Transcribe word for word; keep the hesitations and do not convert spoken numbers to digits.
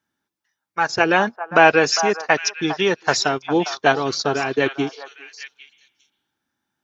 مثلا بررسی تطبیقی تصوف در آثار ادبی